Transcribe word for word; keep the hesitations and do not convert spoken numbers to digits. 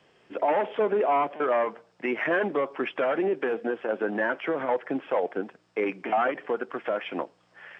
He's also the author of The Handbook for Starting a Business as a Natural Health Consultant, a Guide for the Professional.